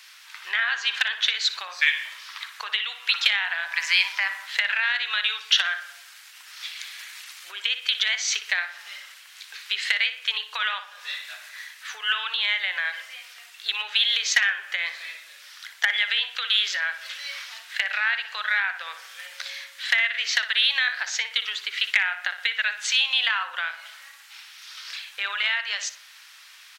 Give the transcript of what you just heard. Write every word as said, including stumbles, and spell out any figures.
Nasi Francesco. Sì. Codeluppi Chiara. Presente. Ferrari Mariuccia. Guidetti Jessica. Pifferetti Niccolò. Presente. Fulloni Elena. Presente. Imovilli Sante. Presente. Tagliavento Lisa. Presente. Ferrari Corrado. Presente. Ferri Sabrina, assente giustificata. Pedrazzini Laura. Eolearia